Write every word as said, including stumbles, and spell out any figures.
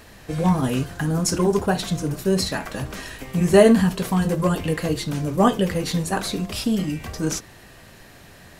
why and answered all the questions in the first chapter, you then have to find the right location, and the right location is absolutely key to this.